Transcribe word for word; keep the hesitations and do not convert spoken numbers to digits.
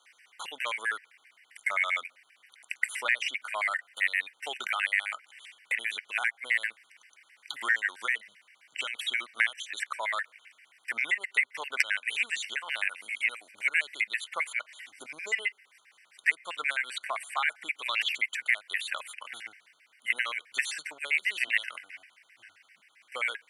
pulled over, um, flashy car, and pulled the guy out. And he was a black man wearing a red jumpsuit, matched his car. The minute they pulled him out, he was yelling at him, you know, what did I do? This car, the minute they pulled him out of his car, five people on the street took out their cell phones. You know, this is the way it is now. But